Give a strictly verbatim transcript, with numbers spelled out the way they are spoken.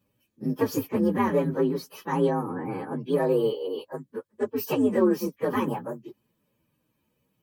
To wszystko niebawem, bo już trwają odbiory, od, dopuszczenie do użytkowania, bo